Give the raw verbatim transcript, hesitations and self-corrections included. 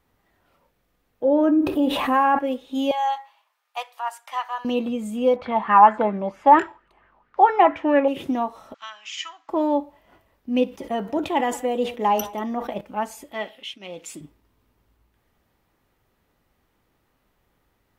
Und ich habe hier etwas karamellisierte Haselnüsse und natürlich noch äh, Schoko mit äh, Butter. Das werde ich gleich dann noch etwas äh, schmelzen.